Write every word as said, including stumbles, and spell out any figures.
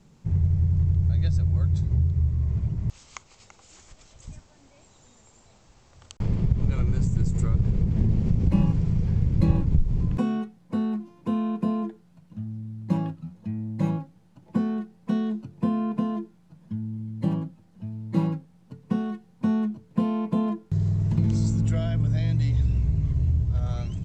I guess it worked. I'm gonna miss this truck.